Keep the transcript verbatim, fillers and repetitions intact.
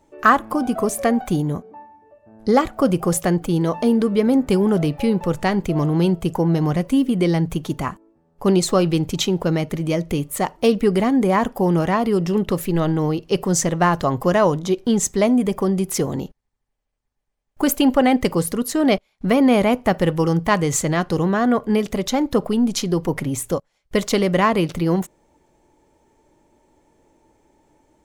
Arco di Costantino. L'Arco di Costantino è indubbiamente uno dei più importanti monumenti commemorativi dell'antichità. Con i suoi venticinque metri di altezza è il più grande arco onorario giunto fino a noi e conservato ancora oggi in splendide condizioni. Quest'imponente costruzione venne eretta per volontà del Senato romano nel trecentoquindici dopo Cristo per celebrare il trionfo